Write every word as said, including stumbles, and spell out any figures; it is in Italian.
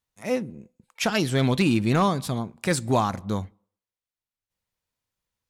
E c'ha i suoi motivi, no? Insomma, che sguardo.